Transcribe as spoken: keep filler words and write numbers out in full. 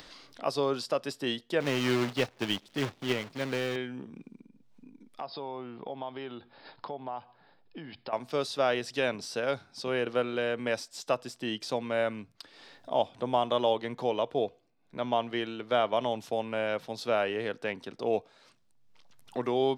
Alltså statistiken är ju jätteviktig egentligen. Det är, alltså om man vill komma utanför Sveriges gränser så är det väl mest statistik som ja, de andra lagen kollar på när man vill värva någon från, från Sverige helt enkelt. Och, och då